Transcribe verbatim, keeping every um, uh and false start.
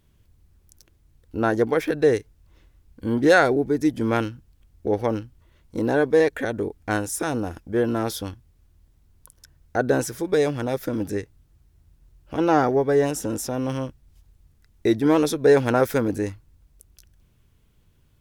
Na yɛbɔhwɛ dɛ mbea a wobedzi dwuma no wɔ hɔ no, nyinara bɛyɛ krado ansana ber no aso. Adansifo bɛyɛ hɔn afamdze. Hɔn a wɔbɛyɛ nsensan no ho edwuma no nso bɛyɛ hɔn afamdze.